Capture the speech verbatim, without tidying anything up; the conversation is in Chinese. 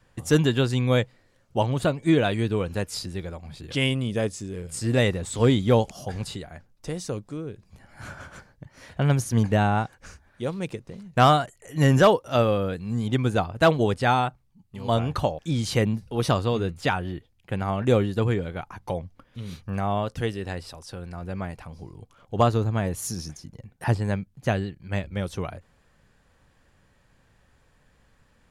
真的就是因为网络上越来越多人在吃这个东西 ，Jenny 在吃这个之类的，所以又红起来。Tastes so good， 让他们思密达。要 make it， 然后你知道呃，你一定不知道，但我家门口以前我小时候的假日，嗯、可能好像六日都会有一个阿公，嗯，然后推着一台小车，然后在卖糖葫芦。我爸说他卖了四十几年，他现在假日没没有出来。